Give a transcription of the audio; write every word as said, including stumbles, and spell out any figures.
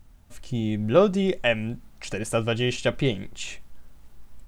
Bloody M czterysta dwadzieścia pięć.